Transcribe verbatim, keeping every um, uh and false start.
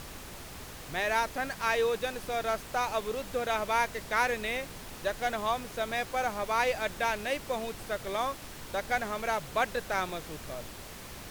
Marathon आयोजनसँ रस्ता अवरुद्ध रहबाक कारणेँ जखन हम समय पर हवाई अड्डा नहि पहुँचि सकलहुँ तखन हमरा बड्ड तामस उठल।